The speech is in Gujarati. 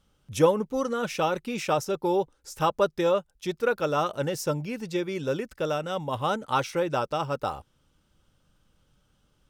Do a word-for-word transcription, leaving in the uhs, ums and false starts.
જૌનપુરના શાર્કી શાસકો સ્થાપત્ય, ચિત્રકલા અને સંગીત જેવી લલિત કલાના મહાન આશ્રયદાતા હતા.